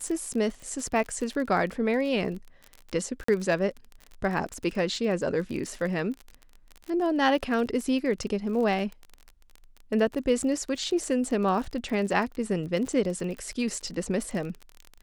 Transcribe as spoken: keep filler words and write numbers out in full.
Missus Smith suspects his regard for Marianne, disapproves of it, perhaps because she has other views for him, and on that account is eager to get him away, and that the business which she sends him off to transact is invented as an excuse to dismiss him.